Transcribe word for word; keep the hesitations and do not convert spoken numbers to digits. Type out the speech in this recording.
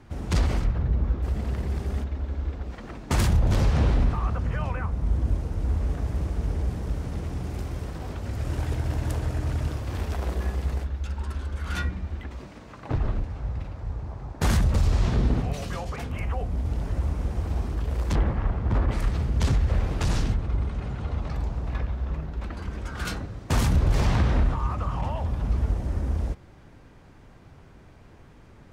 打得漂亮！目标被击中。 打得好！